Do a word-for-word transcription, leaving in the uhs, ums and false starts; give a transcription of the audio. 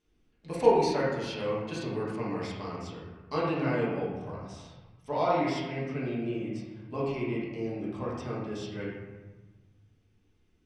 Before we start the show, just a word from our sponsor, Undeniable Press. For all your screen printing needs, located in the Corktown District,